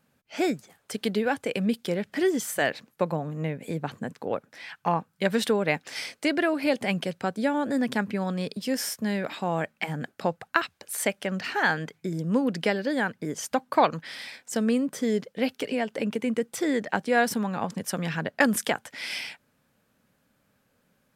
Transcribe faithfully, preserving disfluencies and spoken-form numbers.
Hej! Tycker du att det är mycket repriser på gång nu i Vattnet går? Ja, jag förstår det. Det beror helt enkelt på att jag, Nina Campioni, just nu har en pop-up second hand i Modgallerian i Stockholm. Så min tid räcker helt enkelt inte tid att göra så många avsnitt som jag hade önskat.